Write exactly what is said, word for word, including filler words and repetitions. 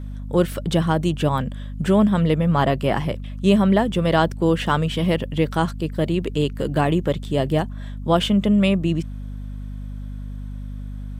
उर्फ जहादी John drone हमले में मारा गया है। ये हमला जुमेरात को शामी शहर रिकाह के करीब एक गाड़ी पर किया गया। वाशिंगटन में बीबीसी